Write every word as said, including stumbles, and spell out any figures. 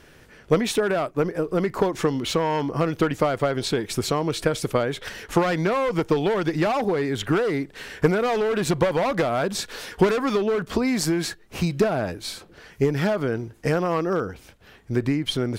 Let me start out. Let me, let me quote from Psalm one thirty-five, five and six. The psalmist testifies, "For I know that the Lord, that Yahweh is great, and that our Lord is above all gods. Whatever the Lord pleases, he does, in heaven and on earth, in the deeps and in the